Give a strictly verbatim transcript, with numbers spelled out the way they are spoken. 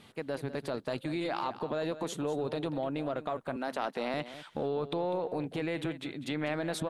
के दस बजे तक चलता है, क्योंकि आपको पता है जो कुछ लोग होते हैं जो मॉर्निंग वर्कआउट करना चाहते हैं वो तो उनके लिए जो जिम है, मैंने सुबह